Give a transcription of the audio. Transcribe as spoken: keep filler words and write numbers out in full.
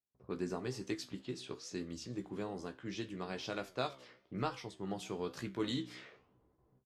Notre désarmé s'est expliqué sur ces missiles découverts dans un Q G du maréchal Haftar. Il marche en ce moment sur Tripoli.